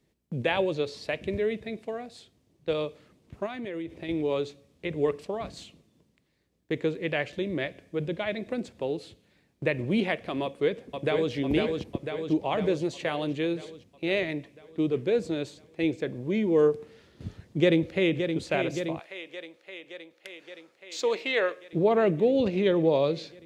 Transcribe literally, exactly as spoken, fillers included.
that was a secondary thing for us. The primary thing was it worked for us because it actually met with the guiding principles that we had come up with that was unique to our business challenges and to the business things that we were getting paid getting to satisfy. So here, what our goal here was